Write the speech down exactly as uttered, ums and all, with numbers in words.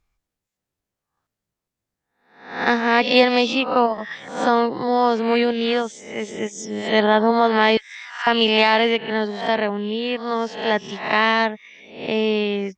Ajá, aquí en México somos muy unidos, es, es verdad, somos más familiares, de que nos gusta reunirnos, platicar, eh,